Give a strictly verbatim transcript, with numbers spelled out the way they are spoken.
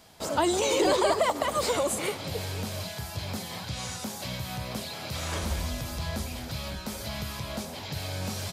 Алина! Пожалуйста.